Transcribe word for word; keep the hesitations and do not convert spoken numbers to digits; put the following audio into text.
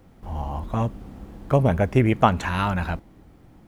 อ๋อก็ก็เหมือนกับที่วิปตอนเช้านะครับ